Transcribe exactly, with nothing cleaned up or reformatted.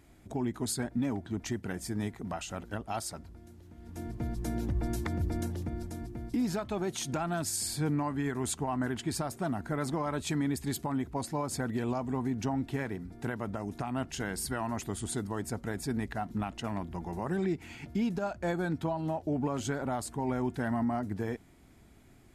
ukoliko se ne uključi predsjednik Bašar el-Asad. I zato već danas novi rusko-američki sastanak. Razgovarat će ministri spoljnih poslova Sergej Lavrov i John Kerry. Treba da utanače sve ono što su se dvojica predsjednika načelno dogovorili i da eventualno ublaže raskole u temama gde